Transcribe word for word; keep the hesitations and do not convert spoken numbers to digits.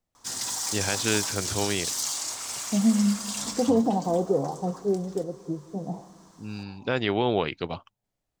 你还是很聪明。嗯，这题我想了好久啊，还是你给的提示呢？嗯，那你问我一个吧。